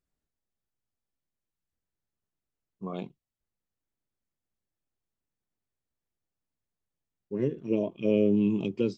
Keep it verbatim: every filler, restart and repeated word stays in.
Ouais. Oui, alors, euh, Atlas